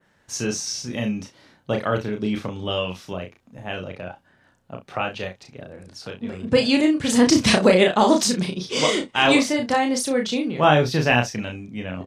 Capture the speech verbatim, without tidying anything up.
and like Arthur Lee from Love like had like a a project together. That's what it but you didn't present it that way at all to me. Well, I, you said Dinosaur Junior Well, I was just asking, and you know,